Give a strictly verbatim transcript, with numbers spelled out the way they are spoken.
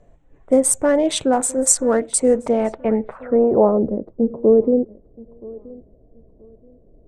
The Spanish losses were two dead and three wounded, including